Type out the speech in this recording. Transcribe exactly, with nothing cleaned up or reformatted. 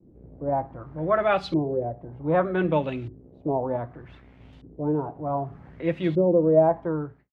reactor. Well, what about small reactors? We haven't been building small reactors. Why not? Well, if you build a reactor